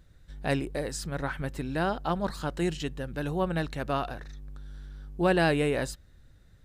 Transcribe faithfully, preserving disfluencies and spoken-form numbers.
اليأس من رحمة الله أمر خطير جدا، بل هو من الكبائر. ولا ييأس